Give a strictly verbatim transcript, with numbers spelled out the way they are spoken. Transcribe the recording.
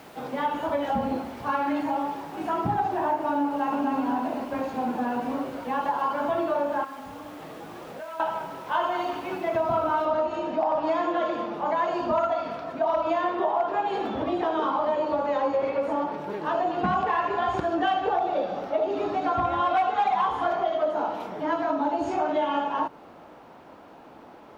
Yan sa kanya kami ko isang po na lahat ng mga mga expression na yata agad ko sa ada ikit ne ko माओवादी जो अभियान लाई अगाडि बढ्दै यो अभियानको अग्रणी भूमिकामा अगाडि बढ्दै आइरहेको छ। आज नेपालका आदिवासी जनजातिहरूले एकीकृत नेकपा माओवादीलाई आश गरिरहेको छ। यहाँका मधेसीहरूले